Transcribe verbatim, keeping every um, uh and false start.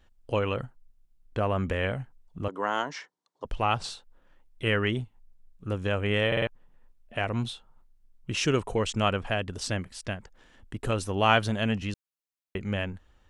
Euler, D'Alembert, Lagrange, Laplace, Airy, Leverrier, atoms. We should, of course, not have had to the same extent, because the lives and energies of great men